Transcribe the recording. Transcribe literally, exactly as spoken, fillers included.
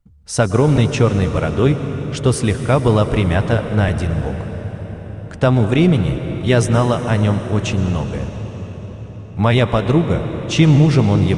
с огромной черной бородой, что слегка была примята на один бок. К тому времени я знала о нем очень многое. Моя подруга, чьим мужем он являлся,